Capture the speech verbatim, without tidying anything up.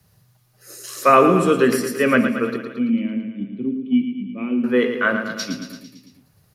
Fa uso del sistema di protezione anti-trucchi Valve Anti-Cheat.